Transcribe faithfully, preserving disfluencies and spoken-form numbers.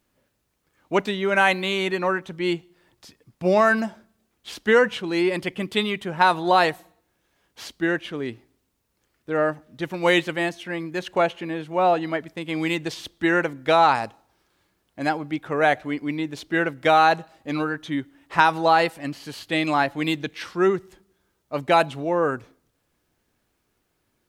What do you and I need in order to be born spiritually and to continue to have life spiritually? There are different ways of answering this question as well. You might be thinking we need the Spirit of God, and that would be correct. We, we need the Spirit of God in order to have life and sustain life. We need the truth of God's Word.